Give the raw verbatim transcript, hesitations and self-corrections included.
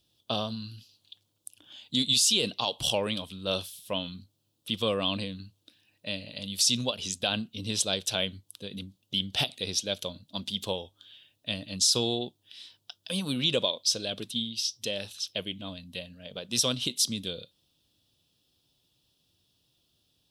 um, you, you see an outpouring of love from people around him, and, and you've seen what he's done in his lifetime, the, the impact that he's left on, on people. And, and so, I mean, we read about celebrities' deaths every now and then, right? But this one hits me the